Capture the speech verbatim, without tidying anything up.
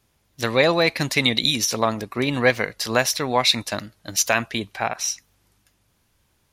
The railway continued east along the Green River to Lester, Washington and Stampede Pass.